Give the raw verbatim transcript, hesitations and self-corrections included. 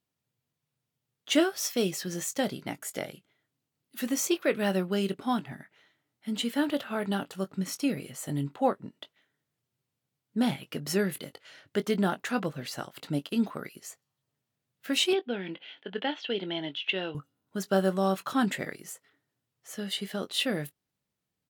Jo's face was a study next day, for the secret rather weighed upon her, and she found it hard not to look mysterious and important. Meg observed it, but did not trouble herself to make inquiries, for she had learned that the best way to manage Jo was by the law of contraries, so she felt sure of